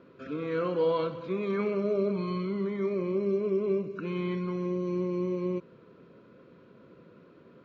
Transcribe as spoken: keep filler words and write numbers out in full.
هم يوقنون